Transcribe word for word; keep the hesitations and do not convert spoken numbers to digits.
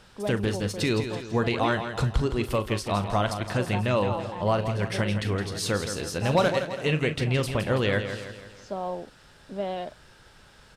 their business too, where they aren't completely focused on products because they know a lot of things are trending towards services. And I want to integrate to Neil's point earlier. So where